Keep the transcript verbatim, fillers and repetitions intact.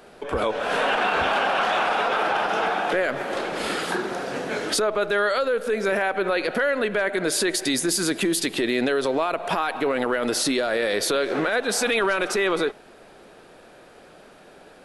Pro. Bam. So, but there are other things that happened, like apparently back in the sixties, this is Acoustic Kitty, and there was a lot of pot going around the C I A. So imagine sitting around a table and saying,